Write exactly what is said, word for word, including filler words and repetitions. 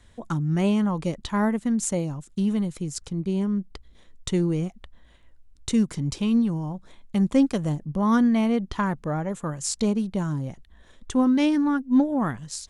A man will get tired of himself, even if he's condemned to it, to continual, and think of that blonde-netted typewriter for a steady diet. To a man like Morris,